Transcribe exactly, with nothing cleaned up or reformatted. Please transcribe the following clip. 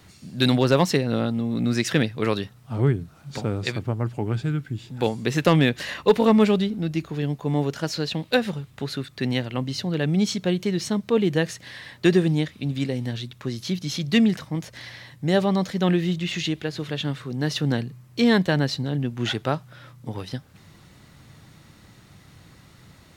de nombreuses avancées à nous, nous exprimer aujourd'hui. Ah oui, bon, ça, ça ben, a pas mal progressé depuis. Bon, ben c'est tant mieux. Au programme aujourd'hui, nous découvrirons comment votre association œuvre pour soutenir l'ambition de la municipalité de Saint-Paul-et-Dax de devenir une ville à énergie positive d'ici deux mille trente. Mais avant d'entrer dans le vif du sujet, place au Flash Info national et international. Ne bougez pas, on revient.